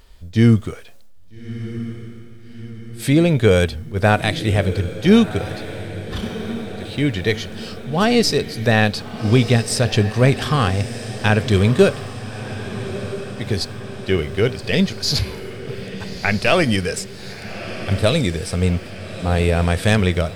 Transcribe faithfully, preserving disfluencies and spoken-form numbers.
do good. Feeling good without actually having to do good is a huge addiction. Why is it that we get such a great high out of doing good? Because doing good is dangerous. I'm telling you this. I'm telling you this. I mean, my uh, my family got